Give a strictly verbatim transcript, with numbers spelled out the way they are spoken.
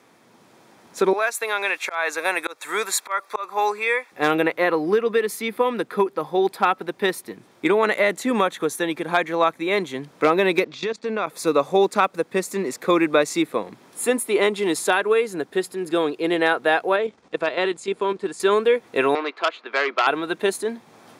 So the last thing I'm going to try is I'm going to go through the spark plug hole here, and I'm going to add a little bit of seafoam to coat the whole top of the piston. You don't want to add too much because then you could hydrolock the engine, but I'm going to get just enough so the whole top of the piston is coated by seafoam. Since the engine is sideways and the piston's going in and out that way, if I added seafoam to the cylinder, it'll only touch the very bottom of the piston.